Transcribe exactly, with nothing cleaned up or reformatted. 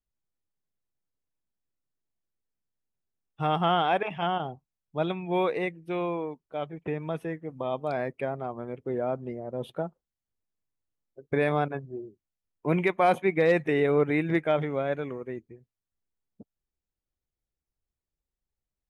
हाँ हाँ, अरे हाँ। मतलब वो एक जो काफी फेमस एक बाबा है, क्या नाम है मेरे को याद नहीं आ रहा उसका। प्रेमानंद जी। उनके पास भी गए थे, वो रील भी काफी वायरल हो रही थी।